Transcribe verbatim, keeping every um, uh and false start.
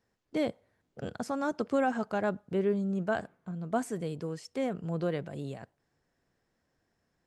で、その後プラハからベルリンにバ、あのバスで移動して戻ればいいや。